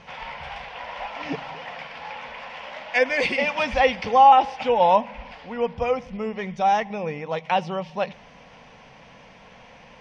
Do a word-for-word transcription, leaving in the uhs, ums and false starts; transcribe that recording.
And then he... It was a glass door. We were both moving diagonally, like as a reflect.